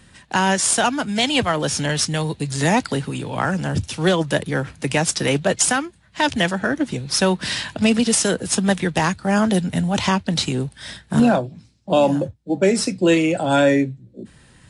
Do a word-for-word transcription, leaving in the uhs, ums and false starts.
Uh, some, many of our listeners know exactly who you are, and they're thrilled that you're the guest today, but some have never heard of you. So maybe just uh, some of your background and, and what happened to you. Um, yeah. Um, yeah. Well, basically, I